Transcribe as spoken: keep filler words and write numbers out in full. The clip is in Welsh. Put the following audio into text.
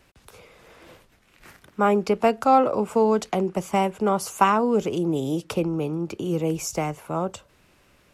Mae'n debygol o fod yn bythefnos fawr i ni cyn mynd i'r Eisteddfod.